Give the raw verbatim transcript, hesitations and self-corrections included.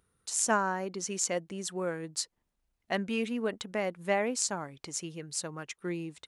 sighed as he said these words, and Beauty went to bed very sorry to see him so much grieved.